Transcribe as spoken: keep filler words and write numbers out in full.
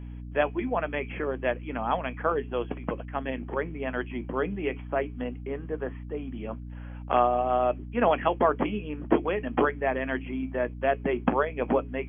that we want to make sure that, you know, I want to encourage those people to come in, bring the energy, bring the excitement into the stadium, uh, you know, and help our team to win and bring that energy that, that they bring of what makes